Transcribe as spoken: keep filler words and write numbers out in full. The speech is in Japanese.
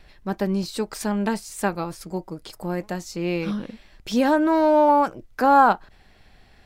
また日食さんらしさがすごく聞こえたし、はい、ピアノが